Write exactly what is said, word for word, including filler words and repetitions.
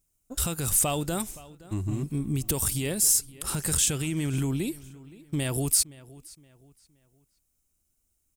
אחר כך פאודה, מתוך יס, אחר כך שרים עם לולי, מערוץ